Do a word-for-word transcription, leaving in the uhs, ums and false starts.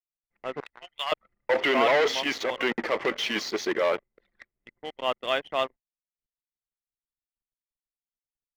Also ob du ihn rausschießt, ob du ihn kaputt schießt, ist egal. Die Cobra hat drei Schaden.